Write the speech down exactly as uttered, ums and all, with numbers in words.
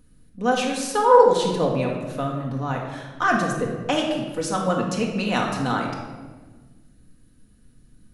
Bless your soul, she told me over the phone in delight. I've just been aching for someone to take me out tonight.